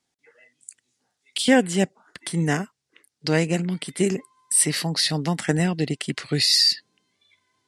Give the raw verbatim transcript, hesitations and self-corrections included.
Kirdiapkina doit également quitter ses fonctions d'entraîneur de l'équipe russe.